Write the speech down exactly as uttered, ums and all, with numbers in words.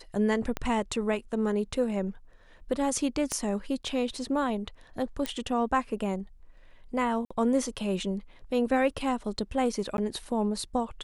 and then prepared to rake the money to him. But as he did so, he changed his mind and pushed it all back again, now, on this occasion, being very careful to place it on its former spot.